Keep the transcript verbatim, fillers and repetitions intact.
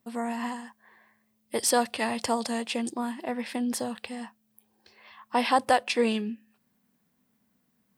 over her hair. "It's okay," I told her gently. "Everything's okay. I had that dream